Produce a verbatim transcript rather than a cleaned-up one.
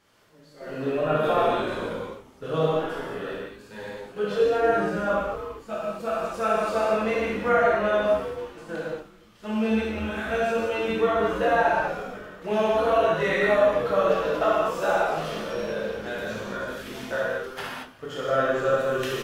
And then when I talk, the whole, but your line is up, something, something, something, something made me bright, love. So many, so many brothers died. We don't call it dead, call, call it the other side. Put your lighters up to the shit.